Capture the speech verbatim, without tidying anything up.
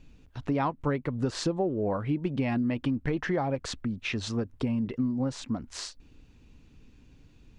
At the outbreak of the Civil War, he began making patriotic speeches that gained enlistments.